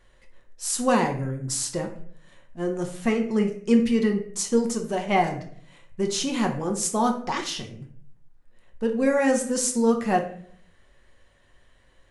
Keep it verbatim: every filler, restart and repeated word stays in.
swaggering step, and the faintly impudent tilt of the head that she had once thought dashing. But whereas this look had